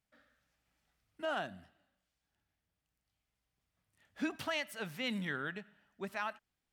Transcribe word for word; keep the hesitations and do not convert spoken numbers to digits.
None. Who plants a vineyard without